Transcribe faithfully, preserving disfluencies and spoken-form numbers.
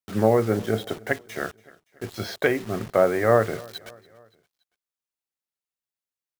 more than just a picture. It's a statement by the artist.